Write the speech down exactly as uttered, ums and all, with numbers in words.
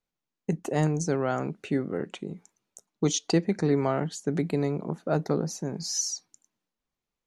It ends around puberty, which typically marks the beginning of adolescence.